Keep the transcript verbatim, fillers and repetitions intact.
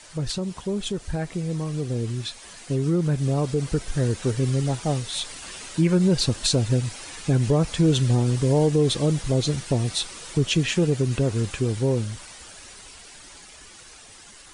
By some closer packing among the ladies, a room had now been prepared for him in the house. Even this upset him, and brought to his mind all those unpleasant thoughts which he should have endeavoured to avoid.